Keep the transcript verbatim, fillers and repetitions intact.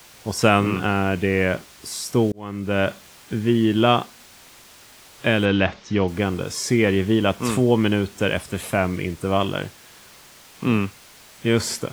Och sen mm. är det stående vila eller lätt joggande. Serievila mm. två minuter efter fem intervaller. Mm. Just det.